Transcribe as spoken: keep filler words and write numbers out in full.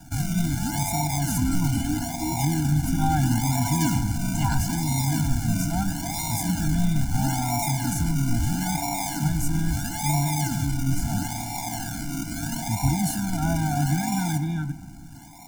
Por isso, a, a grande alegria